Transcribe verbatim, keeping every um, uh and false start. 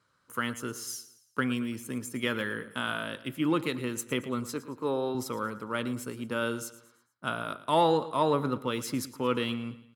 Francis bringing these things together. Uh, if you look at his papal encyclicals or the writings that he does, uh, all all over the place, he's quoting